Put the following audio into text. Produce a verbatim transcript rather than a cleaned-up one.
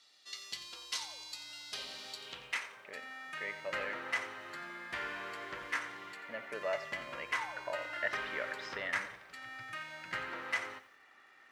Good, great color. And then for the last one, we'll make it called S P R, sand.